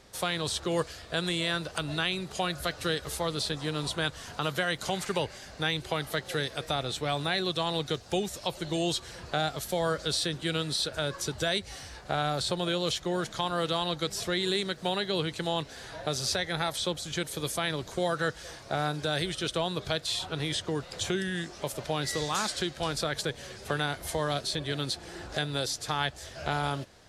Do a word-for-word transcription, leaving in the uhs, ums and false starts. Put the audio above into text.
Final score in the end, a nine point victory for the St Eunan's men, and a very comfortable nine point victory at that as well. Niall O'Donnell got both of the goals uh, for St Eunan's uh, today. Uh, some of the other scores: Conor O'Donnell got three. Lee McMonigal, who came on as a second half substitute for the final quarter, and uh, he was just on the pitch and he scored two of the points, the last two points actually for, for uh, St Eunan's in this tie. Um,